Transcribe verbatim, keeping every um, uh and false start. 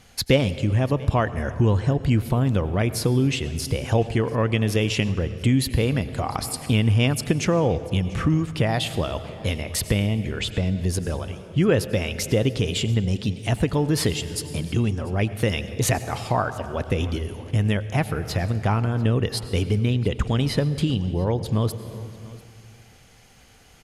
Spank, you have a partner who will help you find the right solutions to help your organization reduce payment costs, enhance control, improve cash flow, and expand your spend visibility. U S Bank's dedication to making ethical decisions and doing the right thing is at the heart of what they do, and their efforts haven't gone unnoticed. They've been named a twenty seventeen World's Most